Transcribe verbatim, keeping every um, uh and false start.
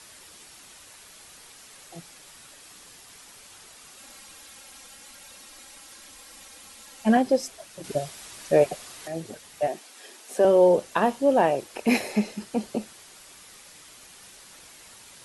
And I just, yeah, sorry, sorry, yeah. So I feel like